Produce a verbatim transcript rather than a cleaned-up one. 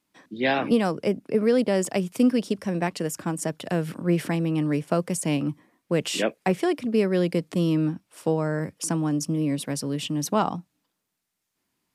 Yeah. You know, it, it really does. I think we keep coming back to this concept of reframing and refocusing, which yep. I feel like could be a really good theme for someone's New Year's resolution as well.